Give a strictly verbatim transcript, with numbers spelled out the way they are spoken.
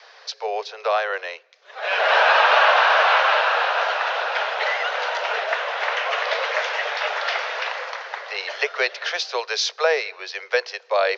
Sport and irony. The liquid crystal display was invented by